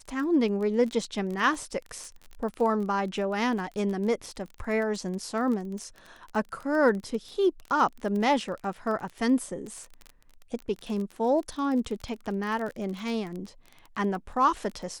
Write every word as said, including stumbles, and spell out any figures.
astounding religious gymnastics performed by Joanna in the midst of prayers and sermons occurred to heap up the measure of her offenses. It became full time to take the matter in hand, and the prophetess